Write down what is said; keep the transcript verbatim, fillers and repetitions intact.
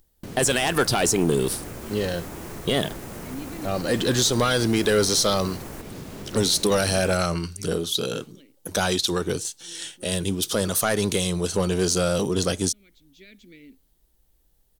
As an advertising move. Yeah. Yeah. Um, it, it just reminds me, there was this, um, there was a store I had, um, there was a, a guy I used to work with, and he was playing a fighting game with one of his, uh, what is like his